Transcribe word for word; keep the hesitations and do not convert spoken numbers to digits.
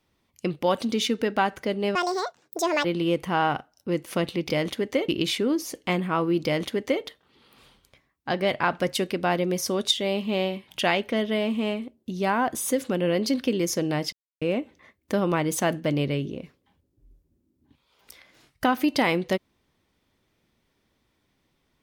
Important issue पे बात करने वाले हैं जो हमारे लिए था with fertility dealt with it, the issues and how we dealt with it. अगर आप बच्चों के बारे में सोच रहे हैं, ट्राई कर रहे हैं या सिर्फ मनोरंजन के लिए सुनना चाहते हैं तो हमारे साथ बने रहिए। काफ़ी टाइम तक